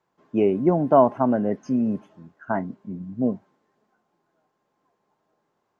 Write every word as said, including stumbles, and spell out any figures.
也用到他们的记忆体和萤幕